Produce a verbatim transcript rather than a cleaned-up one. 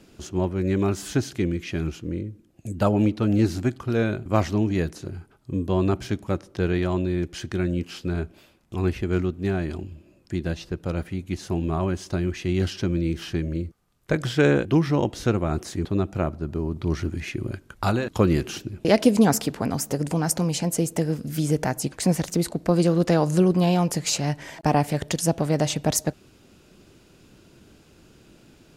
rozmowy niemal z wszystkimi księżmi. Dało mi to niezwykle ważną wiedzę, bo na przykład te rejony przygraniczne, one się wyludniają. Widać, te parafijki są małe, stają się jeszcze mniejszymi. Także dużo obserwacji, to naprawdę był duży wysiłek, ale konieczny. Jakie wnioski płyną z tych dwunastu miesięcy i z tych wizytacji? Ksiądz arcybiskup powiedział tutaj o wyludniających się parafiach. Czy zapowiada się perspektywa?